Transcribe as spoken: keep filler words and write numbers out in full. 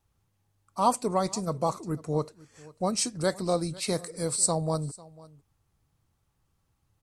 After writing a bug report, one should regularly check if someone